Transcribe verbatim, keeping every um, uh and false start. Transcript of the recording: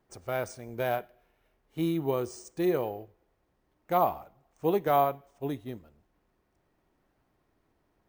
It's a fascinating that he was still God, fully God, fully human.